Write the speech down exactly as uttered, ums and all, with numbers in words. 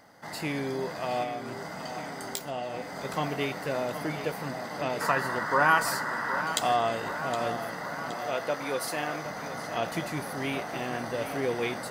to um, uh, accommodate uh, three different uh, sizes of brass, uh, uh, uh, W S M, uh, two two three, and uh, three oh eight.